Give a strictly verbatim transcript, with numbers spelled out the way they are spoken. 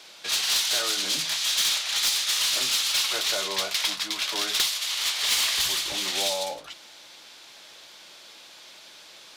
experiment and perhaps I will have good use for it. Put it on the wall.